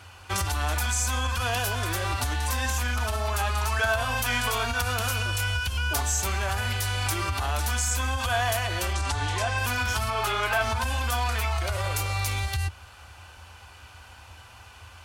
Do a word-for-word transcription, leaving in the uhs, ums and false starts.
Un doux souvenir de tes yeux ont la couleur du bonheur. Au soleil de ma douce souvenir, il y a toujours de l'amour dans les cœurs.